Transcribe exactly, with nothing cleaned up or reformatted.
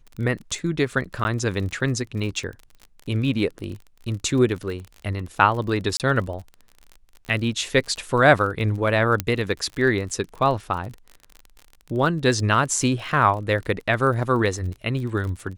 meant two different kinds of intrinsic nature, immediately, intuitively, and infallibly discernible, and each fixed forever in whatever bit of experience it qualified, one does not see how there could ever have arisen any room for